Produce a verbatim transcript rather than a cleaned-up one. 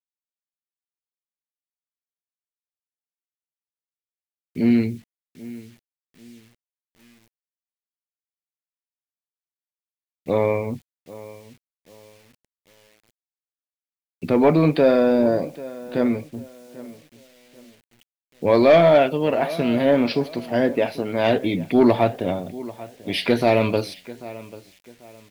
إمم، إمم، إمم، إمم. آه، آه، آه، آه. أنت برضه أنت كمّل، كمّل، كمّل، كمّل. والله يعتبر أحسن نهائي أنا شُفته في حياتي، أحسن نهائي بطولة حتى، مش كأس عالم بس.